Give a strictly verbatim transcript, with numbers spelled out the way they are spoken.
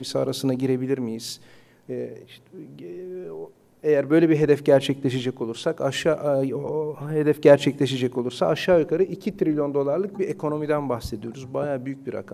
arasına girebilir miyiz? Ee, işte, eğer böyle bir hedef gerçekleşecek olursak, aşağı o hedef gerçekleşecek olursa aşağı yukarı iki trilyon dolarlık bir ekonomiden bahsediyoruz. Bayağı büyük bir rakam.